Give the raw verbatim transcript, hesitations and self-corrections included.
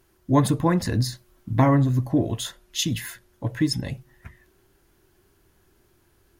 Once appointed, Barons of the Court, Chief, or Prisne.